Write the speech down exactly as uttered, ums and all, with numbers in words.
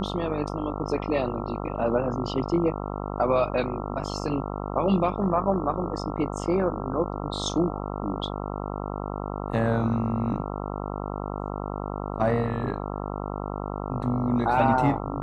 Musst du mir aber jetzt nochmal kurz erklären, und die, also, weil das nicht richtig ist. Aber ähm, was ist denn, warum, warum, warum, warum ist ein P C und ein Notebook so gut? Ähm, weil du eine Ah, Qualität